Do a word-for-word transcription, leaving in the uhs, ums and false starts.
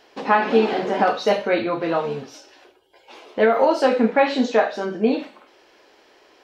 packing and to help separate your belongings. There are also compression straps underneath